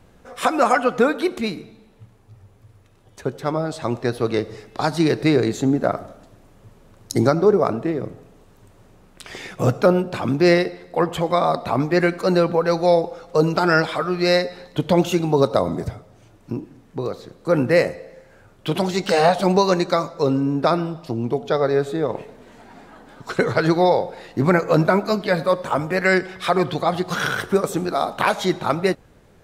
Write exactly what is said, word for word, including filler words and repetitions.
하면 할수록 더 깊이 처참한 상태 속에 빠지게 되어 있습니다. 인간 노력 안 돼요. 어떤 담배 꼴초가 담배를 꺼내보려고 언단을 하루에 두 통씩 먹었다고 합니다. 음, 먹었어요. 그런데 두 통씩 계속 먹으니까 언단 중독자가 되었어요. 그래가지고 이번에 언단 끊기 위해서 또 담배를 하루 두 갑씩 확 피웠습니다. 다시 담배